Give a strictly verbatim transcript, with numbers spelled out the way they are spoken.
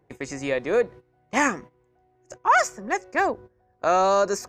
fishes here, dude. Damn. It's awesome. Let's go. Uh, the